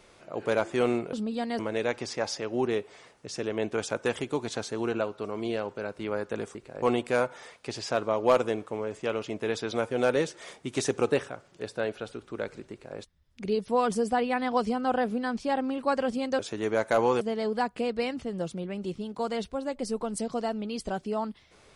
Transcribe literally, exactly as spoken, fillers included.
operación de manera que se asegure ese elemento estratégico, que se asegure la autonomía operativa de Telefónica, que se salvaguarden, como decía, los intereses nacionales y que se proteja esta infraestructura crítica. Grifols estaría negociando refinanciar mil cuatrocientos se lleve a cabo de deuda que vence en dos mil veinticinco después de que su Consejo de Administración